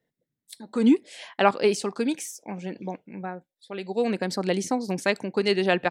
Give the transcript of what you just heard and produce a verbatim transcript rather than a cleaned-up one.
connu. Alors, et sur le comics, en, bon, on va, sur les gros, on est quand même sur de la licence, donc c'est vrai qu'on connaît déjà le